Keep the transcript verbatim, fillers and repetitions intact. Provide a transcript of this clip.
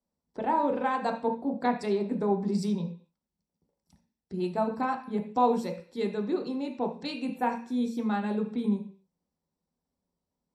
Prav rada pokuka, če je kdo v bližini. Pegavka je polžek, ki je dobil ime po pegicah, ki jih ima na lupini.